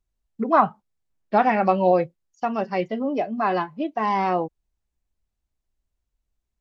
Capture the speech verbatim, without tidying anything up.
đúng không? Rõ ràng là bà ngồi, xong rồi thầy sẽ hướng dẫn bà là hít vào